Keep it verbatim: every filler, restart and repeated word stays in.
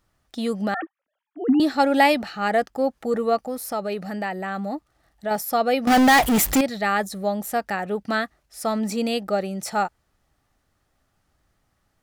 युगमा, उनीहरूलाई भारतको पूर्वको सबैभन्दा लामो र सबैभन्दा स्थिर राजवंशका रूपमा सम्झिने गरिन्छ।